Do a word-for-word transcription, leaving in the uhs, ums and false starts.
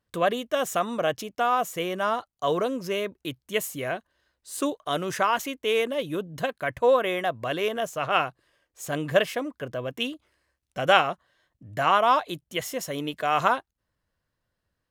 त्वरितसंरचिता सेना औरङ्गजेब् इत्यस्य सुअनुशासितेन युद्धकठोरेण बलेन सह संघर्षं कृतवती, तदा दारा इत्यस्य सैनिकाः